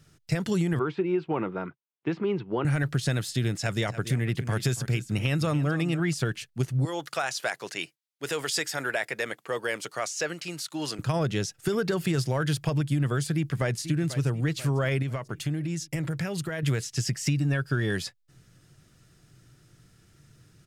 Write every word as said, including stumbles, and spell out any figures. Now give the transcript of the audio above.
Temple University is one of them. This means one hundred percent of students have the opportunity to participate in hands-on learning and research with world-class faculty. With over six hundred academic programs across seventeen schools and colleges, Philadelphia's largest public university provides students with a rich variety of opportunities and propels graduates to succeed in their careers.